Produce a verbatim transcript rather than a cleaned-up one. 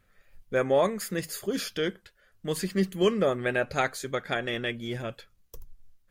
Wer morgens nichts frühstückt, muss sich nicht wundern, wenn er tagsüber keine Energie hat.